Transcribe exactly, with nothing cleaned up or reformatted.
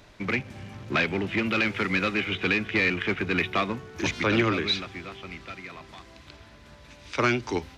La evolución de la enfermedad de su excelencia, el jefe del Estado. Españoles. Franco.